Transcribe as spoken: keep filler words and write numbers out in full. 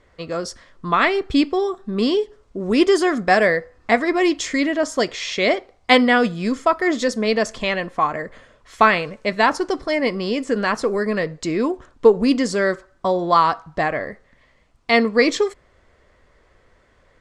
He goes, my people, me, we deserve better. Everybody treated us like shit, and now you fuckers just made us cannon fodder. Fine, if that's what the planet needs, then that's what we're gonna do, but we deserve a lot better. And Rachel